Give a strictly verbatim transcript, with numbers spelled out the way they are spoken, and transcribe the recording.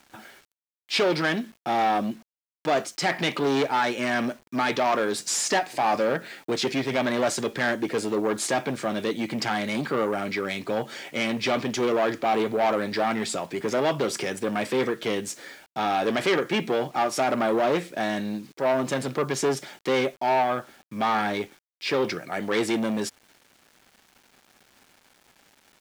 children, um, but technically I am my daughter's stepfather, which if you think I'm any less of a parent because of the word step in front of it, you can tie an anchor around your ankle and jump into a large body of water and drown yourself, because I love those kids. They're my favorite kids. Uh, they're my favorite people outside of my wife, and for all intents and purposes, they are my children. I'm raising them as